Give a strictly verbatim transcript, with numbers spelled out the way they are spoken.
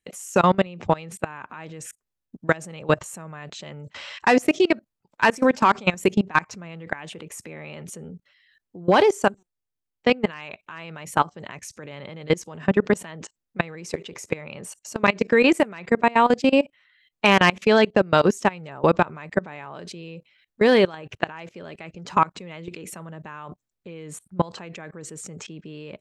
it's so many points that I just resonate with so much. And I was thinking, as you were talking, I was thinking back to my undergraduate experience and what is something that I, I am myself an expert in, and it is one hundred percent my research experience. So my degree is in microbiology, and I feel like the most I know about microbiology, really like that I feel like I can talk to and educate someone about, is multi-drug resistant T B.